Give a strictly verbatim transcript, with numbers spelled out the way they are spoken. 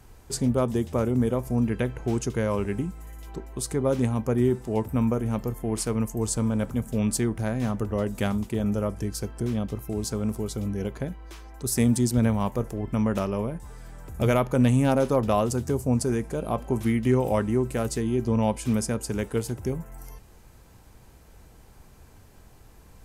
Screen पे आप देख पा रहे हो मेरा फ़ोन डिटेक्ट हो चुका है ऑलरेडी। तो उसके बाद यहाँ पर ये पोर्ट नंबर यहाँ पर फोर सेवन फोर सेवन मैंने अपने फ़ोन से उठाया है। यहाँ पर ड्रॉइड गैम के अंदर आप देख सकते हो यहाँ पर फोर सेवन फोर सेवन दे रखा है, तो सेम चीज़ मैंने वहाँ पर पोर्ट नंबर डाला हुआ है। अगर आपका नहीं आ रहा है तो आप डाल सकते हो फ़ोन से देखकर। आपको वीडियो ऑडियो क्या चाहिए दोनों ऑप्शन में से आप सिलेक्ट कर सकते हो।